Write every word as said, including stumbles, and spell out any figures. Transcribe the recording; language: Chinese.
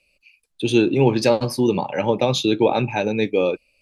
就是因为我是江苏的嘛，然后当时给我安排了那个